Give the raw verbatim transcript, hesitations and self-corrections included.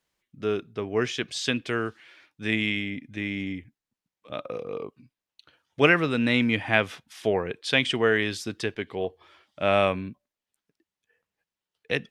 the the worship center, the the uh, whatever the name you have for it. Sanctuary is the typical. Um, it